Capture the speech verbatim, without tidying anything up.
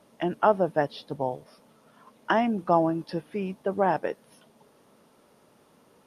and other vegetables. I'm going to feed the rabbits.